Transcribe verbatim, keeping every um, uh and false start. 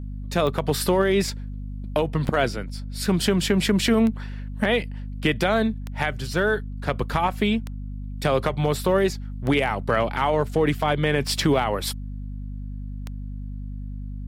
tell a couple stories, open presents. Shum, shum, shum, shum, shum, right? Get done, have dessert, cup of coffee, tell a couple more stories. We out, bro. Hour, forty-five minutes, two hours.